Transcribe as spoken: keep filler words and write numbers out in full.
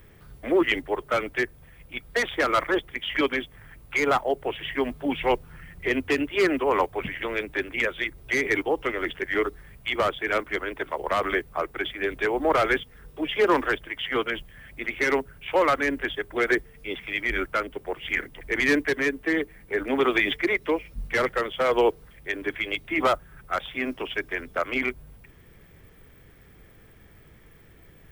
muy importante, y pese a las restricciones que la oposición puso, entendiendo, la oposición entendía así, que el voto en el exterior iba a ser ampliamente favorable al presidente Evo Morales, pusieron restricciones y dijeron solamente se puede inscribir el tanto por ciento. Evidentemente, el número de inscritos, que ha alcanzado en definitiva a ciento setenta mil,